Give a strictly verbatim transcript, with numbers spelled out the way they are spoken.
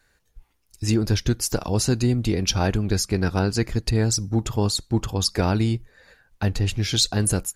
Sie unterstützte außerdem die Entscheidung des Generalsekretärs Boutros Boutros-Ghali, ein technisches Einsatzteam